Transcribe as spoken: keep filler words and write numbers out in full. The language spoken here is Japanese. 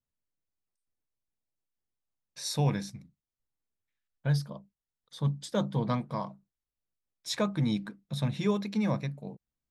そうですね。あれですか？そっちだとなんか、近くに行く、その費用的には結構